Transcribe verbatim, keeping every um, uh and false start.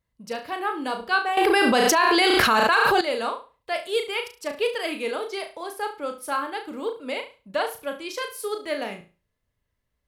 जखन हम नवका बैंकमे बच्चाक लेल खाता खोललहुँ तऽ ई देखि चकित रहि गेलहुँ जे ओ सब प्रोत्साहनक रूपमे दस प्रतिशत सूद देलनि।